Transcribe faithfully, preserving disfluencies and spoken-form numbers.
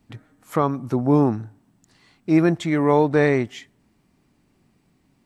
from the womb, even to your old age.